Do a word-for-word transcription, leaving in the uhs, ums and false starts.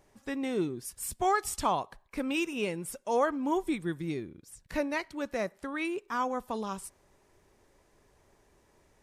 The news, sports talk, comedians, or movie reviews. Connect with that three-hour philosophy.